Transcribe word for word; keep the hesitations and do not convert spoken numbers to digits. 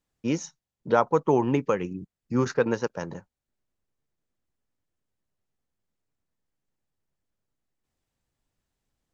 चीज जो आपको तोड़नी पड़ेगी यूज करने से पहले।